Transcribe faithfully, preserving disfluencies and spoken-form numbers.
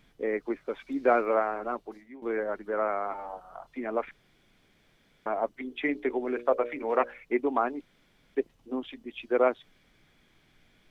eh, questa sfida tra Napoli-Juve arriverà fino alla fine, avvincente come l'è stata finora, e domani non si deciderà